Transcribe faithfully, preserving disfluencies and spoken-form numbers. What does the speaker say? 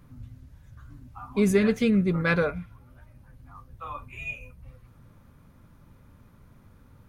Is anything the matter?